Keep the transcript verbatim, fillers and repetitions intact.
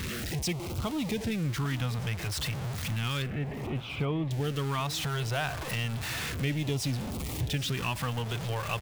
it's a probably a good thing Drury doesn't make this team. You know, it, it, it shows where the roster is at, and maybe does he potentially offer a little bit more up